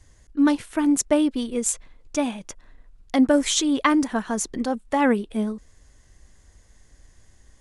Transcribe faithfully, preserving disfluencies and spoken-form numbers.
My friend's baby is dead, and both she and her husband are very ill.